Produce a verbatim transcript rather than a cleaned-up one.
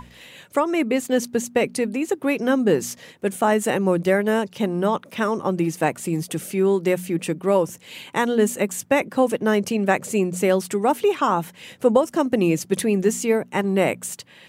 From a business perspective, these are great numbers, but Pfizer and Moderna cannot count on these vaccines to fuel their future growth. Analysts expect COVID nineteen vaccine sales to roughly halve for both companies between this year and next.